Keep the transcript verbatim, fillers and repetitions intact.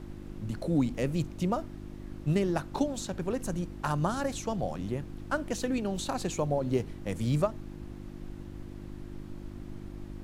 di cui è vittima, nella consapevolezza di amare sua moglie, anche se lui non sa se sua moglie è viva,